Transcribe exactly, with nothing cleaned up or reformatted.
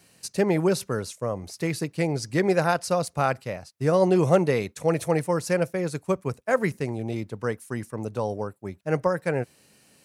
It's Timmy Whispers from Stacey King's Give Me the Hot Sauce podcast. The all-new Hyundai twenty twenty-four Santa Fe is equipped with everything you need to break free from the dull work week and embark on an